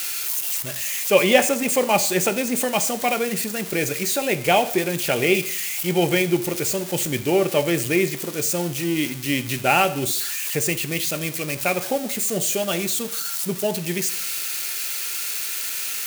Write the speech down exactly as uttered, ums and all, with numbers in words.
Né? Então, e essas informações, essa desinformação para benefício da empresa, isso é legal perante a lei, envolvendo proteção do consumidor, talvez leis de proteção de, de, de dados, recentemente também implementada. Como que funciona isso do ponto de vista